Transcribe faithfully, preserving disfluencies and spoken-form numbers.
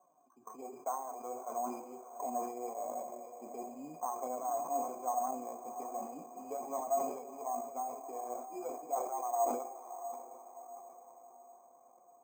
i prioritaires là, selon les risques qu'on avait euh, établis en relation au gouvernement il y a quelques années. Le gouvernement nous a dit en disant qu'il y a plus d'argent dans l'enveloppe